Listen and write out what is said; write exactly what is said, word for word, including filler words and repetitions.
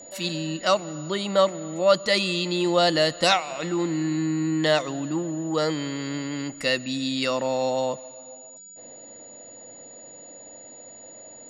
في الأرض مرتين ولتعلن علوا كبيرا.